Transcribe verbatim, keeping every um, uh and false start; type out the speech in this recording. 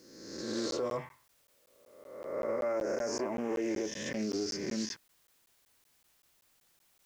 So uh, that's the only way you get things is into